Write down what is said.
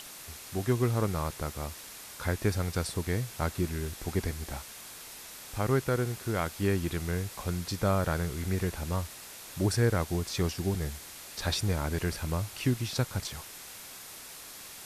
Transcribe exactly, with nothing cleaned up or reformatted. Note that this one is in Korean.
목욕을 하러 나왔다가 갈대상자 속에 아기를 보게 됩니다. 바로에 따른 그 아기의 이름을 건지다라는 의미를 담아 모세라고 지어주고는 자신의 아들을 삼아 키우기 시작하죠.